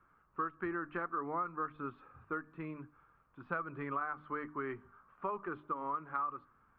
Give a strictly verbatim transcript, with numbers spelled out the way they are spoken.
First Peter chapter one, verses thirteen to seventeen. Last week we focused on how to